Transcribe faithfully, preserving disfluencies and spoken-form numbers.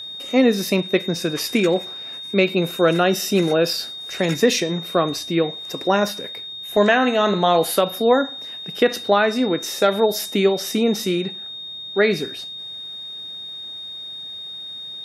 and is the same thickness of the steel, making for a nice seamless transition from steel to plastic. For mounting on the model subfloor, the kit supplies you with several steel C N C'd razors.